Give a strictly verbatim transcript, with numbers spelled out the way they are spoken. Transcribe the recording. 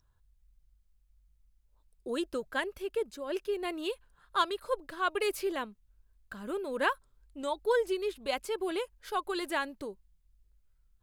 ওই দোকান থেকে জল কেনা নিয়ে আমি খুব ঘাবড়েছিলাম কারণ ওরা নকল জিনিস বেচে বলে সকলে জানত।